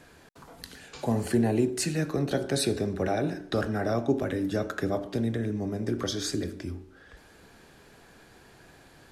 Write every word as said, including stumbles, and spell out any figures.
Quan finalitzi la contractació temporal, tornarà a ocupar el lloc que va obtenir en el moment del procés selectiu.